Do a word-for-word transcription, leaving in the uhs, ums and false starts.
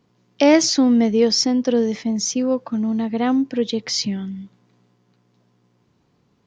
Es un mediocentro defensivo con una gran proyección.